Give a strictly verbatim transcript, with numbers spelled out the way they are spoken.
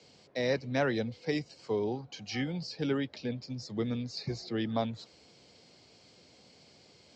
Add Marianne Faithfull to June's Hillary Clinton's Women's History Month.